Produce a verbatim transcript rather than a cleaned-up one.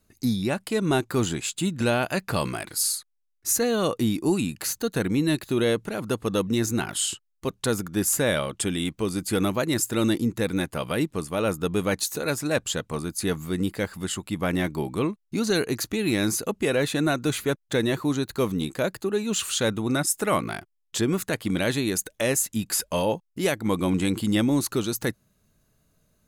i jakie ma korzyści dla e-commerce. S E O i U X to terminy, które prawdopodobnie znasz. Podczas gdy S E O, czyli pozycjonowanie strony internetowej, pozwala zdobywać coraz lepsze pozycje w wynikach wyszukiwania Google, User Experience opiera się na doświadczeniach użytkownika, który już wszedł na stronę. Czym w takim razie jest S X O? Jak mogą dzięki niemu skorzystać